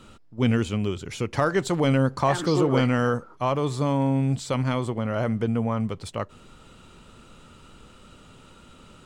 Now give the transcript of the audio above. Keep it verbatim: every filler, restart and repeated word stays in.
winners and losers. So Target's a winner, Costco's Absolutely. a winner, AutoZone somehow is a winner. I haven't been to one, but the stock